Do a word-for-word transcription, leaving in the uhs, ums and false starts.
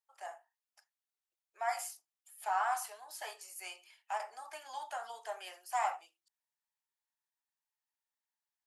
mais fácil, eu não sei dizer. Ah, não tem luta, luta mesmo, sabe?